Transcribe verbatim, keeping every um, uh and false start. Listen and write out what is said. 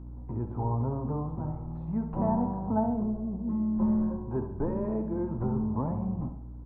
It's one of those nights you can't explain that beggars the brain.